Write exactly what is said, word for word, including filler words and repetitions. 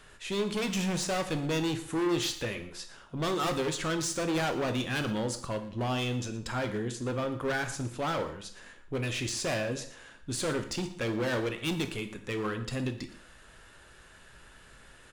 She engages herself in many foolish things, among others trying to study out why the animals, called lions and tigers, live on grass and flowers, when, as she says, the sort of teeth they wear would indicate that they were intended to